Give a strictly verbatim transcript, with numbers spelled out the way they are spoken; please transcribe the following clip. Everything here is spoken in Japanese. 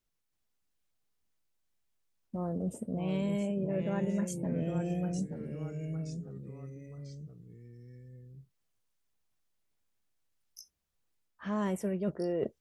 そうですそうですね。いろいろありましね。たいろいろありましたね。ね。いろいろありましたね。はい、それよく